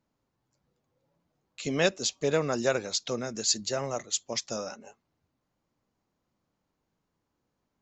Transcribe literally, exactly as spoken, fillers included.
Quimet espera una llarga estona desitjant la resposta d'Anna.